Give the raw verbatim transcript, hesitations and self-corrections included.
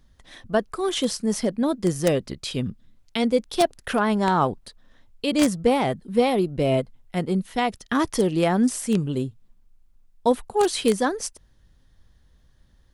But consciousness had not deserted him, and it kept crying out, "It is bad, very bad, and in fact utterly unseemly." Of course his unst